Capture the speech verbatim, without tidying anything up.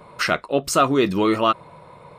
však obsahuje dvojhlas